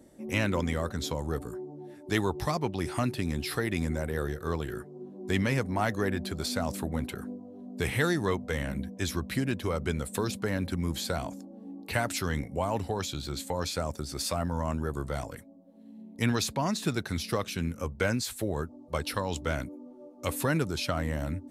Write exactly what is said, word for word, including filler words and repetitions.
and on the Arkansas River. They were probably hunting and trading in that area earlier. They may have migrated to the south for winter. The Hairy Rope Band is reputed to have been the first band to move south, capturing wild horses as far south as the Cimarron River Valley. In response to the construction of Bent's Fort by Charles Bent, a friend of the Cheyenne,